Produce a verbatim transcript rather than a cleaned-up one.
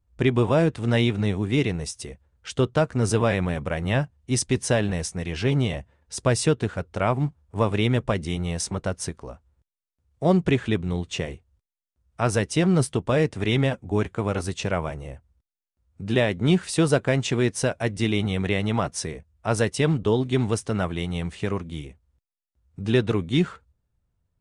пребывают в наивной уверенности, что так называемая броня и специальное снаряжение спасет их от травм во время падения с мотоцикла. Он прихлебнул чай. А затем наступает время горького разочарования. Для одних все заканчивается отделением реанимации, а затем долгим восстановлением в хирургии. Для других